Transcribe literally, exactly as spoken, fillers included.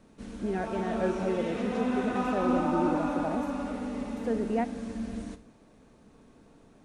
you know, in an okay relationship isn't necessarily going to be the best advice. So that the